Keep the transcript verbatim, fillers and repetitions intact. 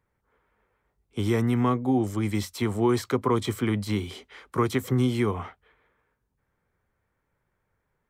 Я не могу вывести войско против людей, против нее.